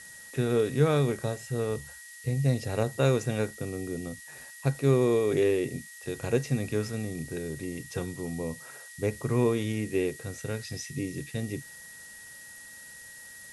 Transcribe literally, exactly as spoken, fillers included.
그 유학을 가서 굉장히 잘 왔다고 생각드는 거는 학교에 저 가르치는 교수님들이 전부 뭐 맥그로 힐의 컨스트럭션 시리즈 편집